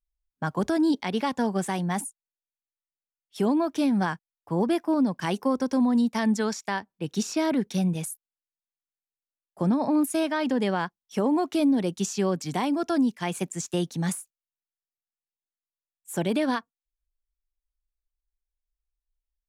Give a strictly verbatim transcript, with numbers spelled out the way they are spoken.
誠にありがとうございます。兵庫県は神戸港の開港とともに誕生した歴史ある県です。この音声ガイドでは、兵庫県の歴史を時代ごとに解説していきます。それでは、